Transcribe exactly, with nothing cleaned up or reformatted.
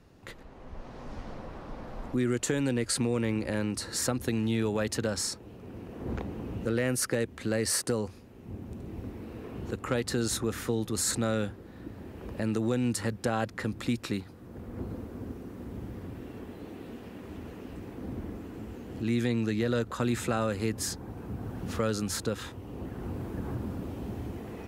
We returned the next morning and something new awaited us. The landscape lay still. The craters were filled with snow and the wind had died completely. Leaving the yellow cauliflower heads frozen stiff.